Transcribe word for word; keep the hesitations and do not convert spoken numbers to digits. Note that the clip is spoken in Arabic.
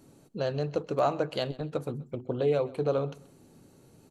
لان انت بتبقى عندك، يعني انت في, في الكليه او كده، لو انت